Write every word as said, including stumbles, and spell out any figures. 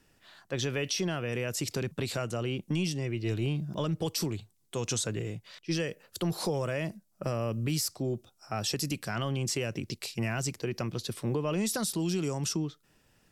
Takže väčšina veriacich, ktorí prichádzali, nič nevideli, len počuli to, čo sa deje. Čiže v tom chóre biskup a všetci tí kanovníci a tí, tí kňazi, ktorí tam proste fungovali, oni tam slúžili omšu